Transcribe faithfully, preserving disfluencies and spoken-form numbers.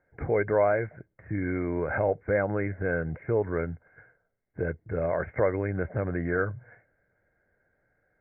toy drive to help families and children that uh, are struggling this time of the year.